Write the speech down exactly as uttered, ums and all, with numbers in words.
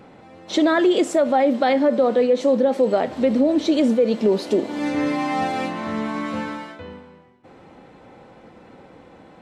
Shonali is survived by her daughter Yashodhara Phogat, with whom she is very close to.